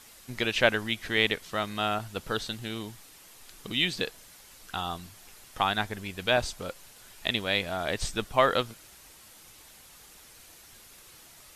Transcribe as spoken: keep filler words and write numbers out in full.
I'm gonna try to recreate it from uh, the person who who used it. Um, probably not gonna be the best, but anyway, uh, it's the part of